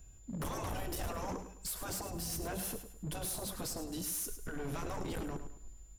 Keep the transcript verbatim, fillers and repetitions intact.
Grande rue d'Irlande, soixante-dix-neuf, deux cent soixante-dix Le Vallon-Irlot